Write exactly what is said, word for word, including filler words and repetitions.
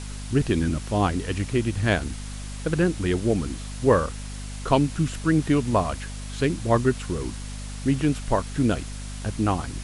written in a fine, educated hand, evidently a woman's, were, "Come to Springfield Lodge, Saint Margaret's Road, Regent's Park tonight at nine."